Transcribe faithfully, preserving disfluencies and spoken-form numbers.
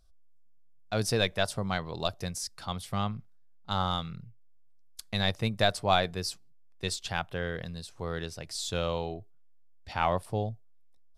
I would say like that's where my reluctance comes from. Um, and I think that's why this, this chapter and this word is like so powerful,